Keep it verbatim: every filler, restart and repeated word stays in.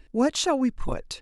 What shall we put?